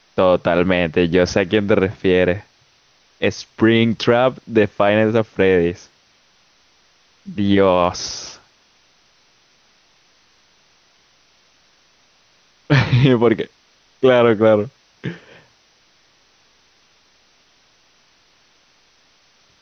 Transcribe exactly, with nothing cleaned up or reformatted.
Totalmente, yo sé a quién te refieres. Springtrap de Finals of Freddy's. Dios. Porque, claro, claro.